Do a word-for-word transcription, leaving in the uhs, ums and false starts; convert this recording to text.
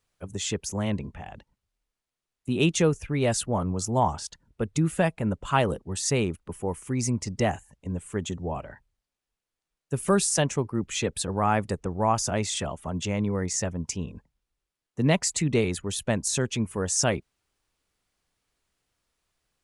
of the ship's landing pad. The H O three S one was lost, but Dufek and the pilot were saved before freezing to death in the frigid water. The first Central Group ships arrived at the Ross Ice Shelf on January seventeenth. The next two days were spent searching for a site